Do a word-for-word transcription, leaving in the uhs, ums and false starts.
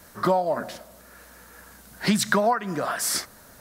Guard. He's guarding us.